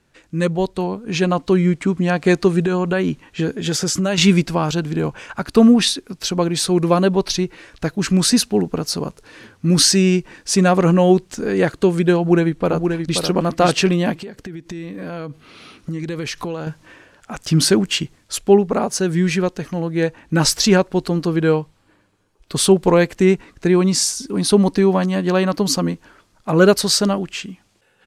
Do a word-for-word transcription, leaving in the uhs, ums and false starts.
nebo to, že na to YouTube nějaké to video dají, že, že se snaží vytvářet video. A k tomu už třeba, když jsou dva nebo tři, tak už musí spolupracovat. Musí si navrhnout, jak to video bude vypadat. Bude vypadat. Když třeba natáčeli nějaké aktivity někde ve škole a tím se učí. Spolupráce, využívat technologie, nastříhat potom to video. To jsou projekty, které oni, oni jsou motivovaní a dělají na tom sami. A leda, co se naučí.